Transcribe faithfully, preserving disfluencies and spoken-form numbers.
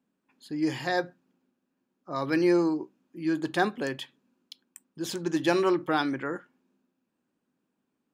So you have, uh, when you use the template, this will be the general parameter.